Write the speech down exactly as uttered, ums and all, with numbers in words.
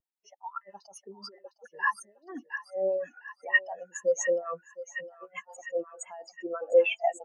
ich auch einfach das Gemüse etwas lassen. Äh, ja, dann ist es nicht so eine Herzensmahlzeit, die man isst.